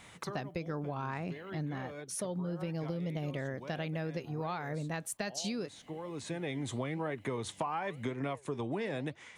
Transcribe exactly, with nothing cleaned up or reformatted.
to that bigger why and that soul-moving illuminator that I know that you are. I mean, that's that's you. Scoreless innings, Wainwright goes five, good enough for the win.